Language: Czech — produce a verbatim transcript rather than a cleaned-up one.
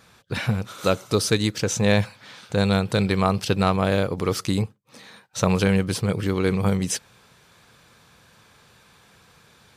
tak to sedí přesně, ten, ten demand před náma je obrovský. Samozřejmě bychom uživili mnohem víc